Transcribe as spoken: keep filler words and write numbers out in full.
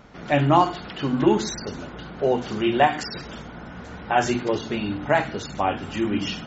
and not to loosen it or to relax it, as it was being practiced by the Jewish